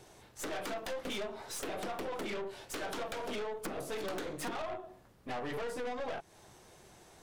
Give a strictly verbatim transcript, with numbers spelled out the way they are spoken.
Step, shuffle, heel, step, shuffle, heel, step, shuffle, heel, toe, single ring, toe. Now reversing on the left.